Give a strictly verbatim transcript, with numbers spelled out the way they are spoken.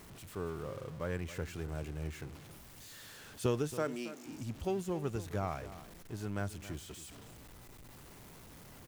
for uh, by any stretch of the imagination. So this time he, he pulls over this guy. He's in Massachusetts.